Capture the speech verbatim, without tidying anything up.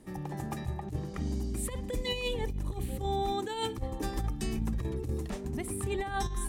Cette nuit est profonde, mais silence